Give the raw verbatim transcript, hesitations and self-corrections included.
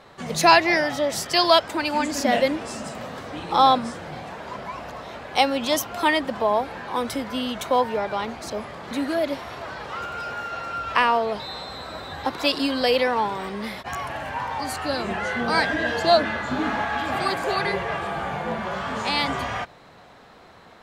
The Chargers are still up twenty-one to seven. Um, and we just punted the ball onto the twelve-yard line, so do good. I'll update you later on. Let's go. All right, so fourth quarter, and